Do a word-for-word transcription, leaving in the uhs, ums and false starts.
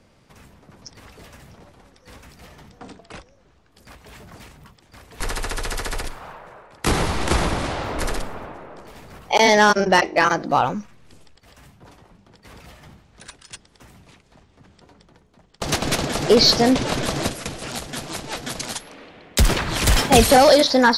And I'm back down at the bottom. Easton. Hey, tell Easton I